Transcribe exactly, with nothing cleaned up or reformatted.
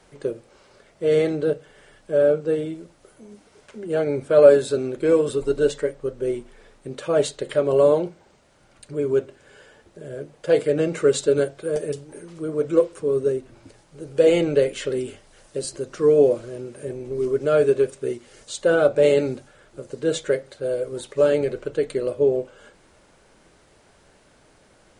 And uh, uh, the young fellows and girls of the district would be enticed to come along. We would uh, take an interest in it. Uh, and we would look for the, the band actually as the draw, and, and we would know that if the star band of the district uh, was playing at a particular hall,